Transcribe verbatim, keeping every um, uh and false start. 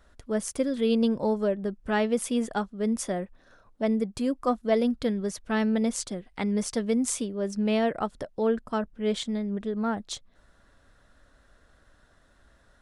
was still reigning over the privacies of Windsor when the Duke of Wellington was Prime Minister and Mister Vincy was Mayor of the old corporation in Middlemarch.